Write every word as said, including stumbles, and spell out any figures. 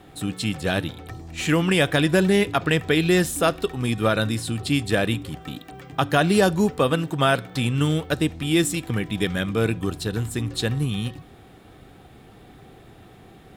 सूची जारी। श्रोमणी अकाली दल ने अपने पहले सत्त उम्मीदवारों की सूची जारी की। अकाली आगू पवन कुमार टीनू और पी ए सी कमेटी के मैंबर गुरचरण सिंह चन्नी